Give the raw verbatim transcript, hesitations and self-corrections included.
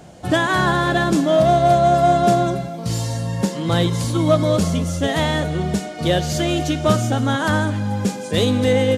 Dar amor, mas o amor sincero que a gente possa amar sem medo.